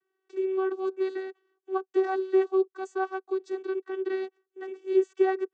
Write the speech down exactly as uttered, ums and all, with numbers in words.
Gym ಮಾಡ್ಬೋದ್ಮೇಲೆ ಮತ್ತೆ ಅಲ್ಲೇ ಹೋಗ್ ಕಸ ಹಾಕೋ ಜನರನ್ ಕಂಡ್ರೆ ನಂಗೆ ಈಸ್ಕೆ ಆಗುತ್ತೆ.